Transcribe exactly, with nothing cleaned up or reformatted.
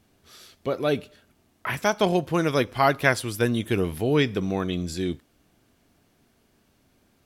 But, like, I thought the whole point of, like, podcasts was then you could avoid the morning zoo.